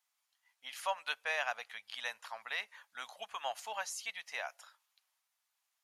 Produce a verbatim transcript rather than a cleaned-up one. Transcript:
Il forme de pair avec Guylaine Tremblay le Groupement forestier du théâtre.